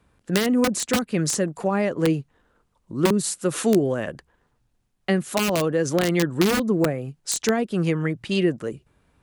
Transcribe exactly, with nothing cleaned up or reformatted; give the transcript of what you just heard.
The man who had struck him said quietly, "Loose the fool, Ed," and followed as Lanyard reeled away, striking him repeatedly.